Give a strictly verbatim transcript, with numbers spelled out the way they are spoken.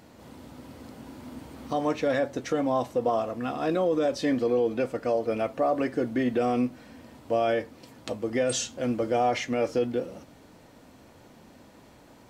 how much I have to trim off the bottom. Now I know that seems a little difficult, and that probably could be done by a baguette and bagasse method.